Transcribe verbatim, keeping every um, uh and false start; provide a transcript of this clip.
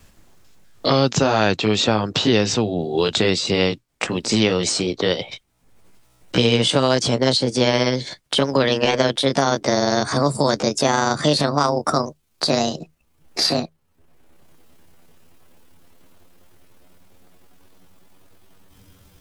呃，在就像 P S 五这些主机游戏，对。比如说前段时间中国人应该都知道的很火的叫《黑神话：悟空》之类的，是。